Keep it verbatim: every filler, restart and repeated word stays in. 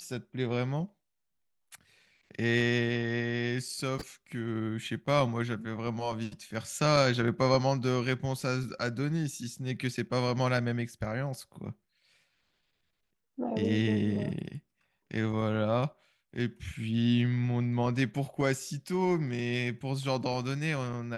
ça te plaît vraiment. Et sauf que, je sais pas, moi j'avais vraiment envie de faire ça, et j'avais pas vraiment de réponse à, à donner, si ce n'est que c'est pas vraiment la même expérience, quoi. Bah oui, je vois. Et, et voilà. Et puis ils m'ont demandé pourquoi si tôt, mais pour ce genre de randonnée, on